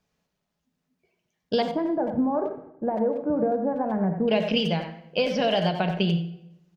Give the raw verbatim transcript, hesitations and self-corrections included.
La sang dels morts, la veu plorosa de la natura crida: és hora de partir.